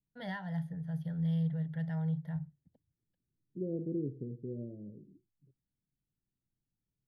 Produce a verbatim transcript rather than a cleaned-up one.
Me daba la sensación de héroe el protagonista. No, por eso, o sea,